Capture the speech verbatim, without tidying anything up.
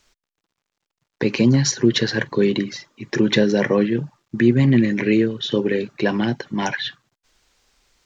Pequeñas truchas arcoíris y truchas de arroyo viven en el río sobre Klamath Marsh.